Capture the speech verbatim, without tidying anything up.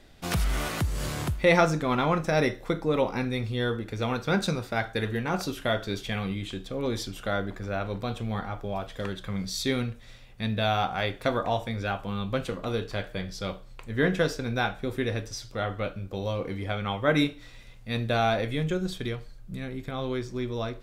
Hey, how's it going? I wanted to add a quick little ending here because I wanted to mention the fact that if you're not subscribed to this channel, you should totally subscribe because I have a bunch of more Apple Watch coverage coming soon. And uh, I cover all things Apple and a bunch of other tech things. So if you're interested in that, feel free to hit the subscribe button below if you haven't already. And uh, if you enjoyed this video, you know, you can always leave a like.